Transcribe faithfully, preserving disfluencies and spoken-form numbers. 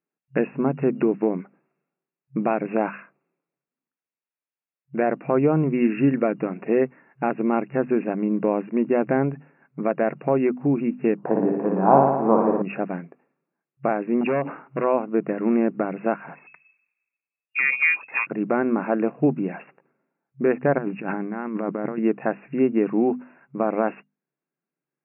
قسمت دوم. برزخ. در پایان ویرژیل و دانته از مرکز زمین باز می‌گردند و در پای کوهی که پله پله است ظاهر می‌شوند و از اینجا راه به درون برزخ است. تقریباً محل خوبی است. بهتر از جهنم و برای تصفیه روح و رست